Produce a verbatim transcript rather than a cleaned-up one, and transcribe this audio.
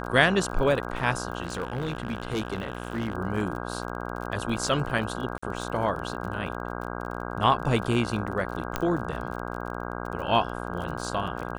Granda's poetic passages are only to be taken at free removes, as we sometimes look for stars at night, not by gazing directly toward them, but off one side.